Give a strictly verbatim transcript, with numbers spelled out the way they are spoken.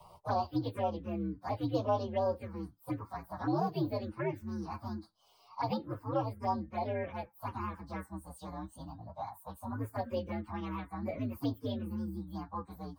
So I think it's already been, I think they've already relatively simplified stuff. And one of the things that encouraged me, I think, I think Refuah has done better at second half adjustments this year than we've seen them in the past. Like some of the stuff they've done coming out of halftime. I mean, the Saints game is an easy example because they